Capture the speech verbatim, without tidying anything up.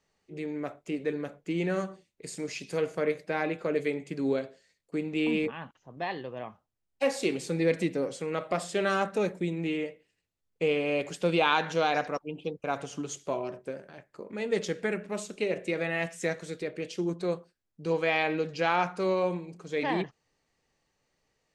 di matti- del mattino e sono uscito dal Foro Italico alle ventidue. Quindi, Ammazza, bello però. eh sì, mi sono divertito, sono un appassionato e quindi eh, questo viaggio era proprio incentrato sullo sport, ecco. Ma invece per, posso chiederti a Venezia cosa ti è piaciuto, dove hai alloggiato, cosa hai visto? Certo.